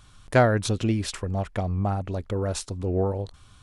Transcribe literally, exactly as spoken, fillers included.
Guards at least were not gone mad like the rest of the world.